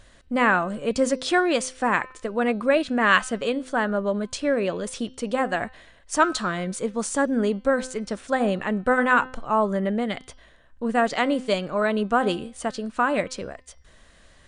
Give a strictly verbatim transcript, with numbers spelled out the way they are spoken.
Now, it is a curious fact that when a great mass of inflammable material is heaped together, sometimes it will suddenly burst into flame and burn up all in a minute, without anything or anybody setting fire to it.